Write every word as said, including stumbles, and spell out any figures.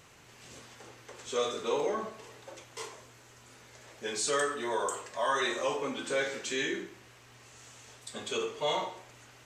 Shut the door. Insert your already open detector tube into the pump